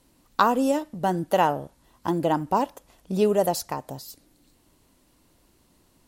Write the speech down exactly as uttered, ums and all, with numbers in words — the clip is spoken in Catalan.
Àrea ventral en gran part lliure d'escates.